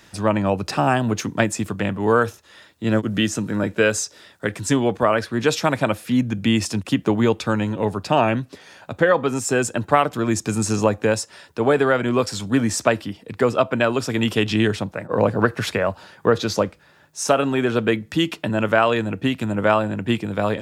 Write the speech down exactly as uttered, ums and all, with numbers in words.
It's running all the time, which we might see for Bamboo Earth, you know, would be something like this, right? Consumable products where you're just trying to kind of feed the beast and keep the wheel turning over time. Apparel businesses and product release businesses like this, the way the revenue looks is really spiky. It goes up and down. It looks like an E K G or something, or like a Richter scale, where it's just like suddenly there's a big peak and then a valley and then a peak and then a valley and then a peak and a valley.